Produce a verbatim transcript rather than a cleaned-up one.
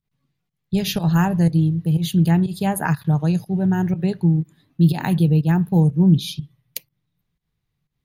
یه شوهر داریم بهش میگم یکی از اخلاقای خوب من رو بگو، میگه اگه بگم پررو میشی.